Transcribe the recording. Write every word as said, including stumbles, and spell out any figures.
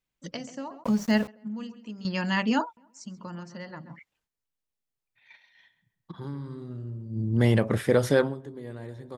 ¿Eso o ser multimillonario sin conocer el amor? Mm, mira, prefiero ser multimillonario sin